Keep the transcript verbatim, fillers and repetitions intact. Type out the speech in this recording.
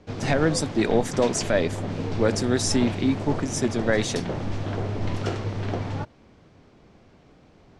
Adherents of the Orthodox faith were to receive equal consideration.